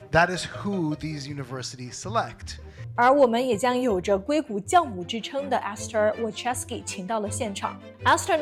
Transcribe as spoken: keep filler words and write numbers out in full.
That is who these universities select. 而我们也将有着硅谷教母之称的 Esther Wojcicki 请到了现场。Esther